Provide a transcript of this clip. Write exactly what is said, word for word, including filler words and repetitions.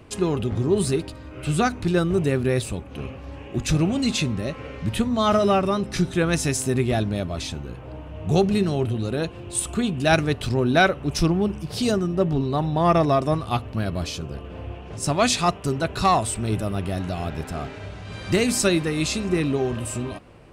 Lordu Grunzik tuzak planını devreye soktu. Uçurumun içinde bütün mağaralardan kükreme sesleri gelmeye başladı. Goblin orduları, squigler ve troller uçurumun iki yanında bulunan mağaralardan akmaya başladı. Savaş hattında kaos meydana geldi adeta. Dev sayıda yeşil derili ordusunun